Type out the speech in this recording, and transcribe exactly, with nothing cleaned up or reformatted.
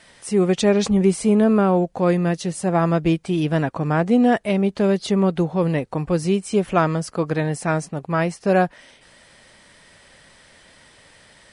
U večerašnjim visinama u kojima će sa vama biti Ivana Komadina, emitovat ćemo duhovne kompozicije flamanskog renesansnog majstora